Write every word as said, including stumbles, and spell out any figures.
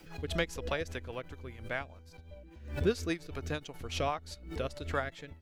which makes the plastic electrically imbalanced. This leaves the potential for shocks, dust attraction,